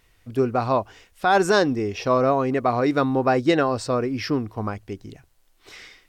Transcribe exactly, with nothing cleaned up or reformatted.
عبدالبها فرزند شارح آیین بهایی و مبین آثار ایشون کمک بگیرم.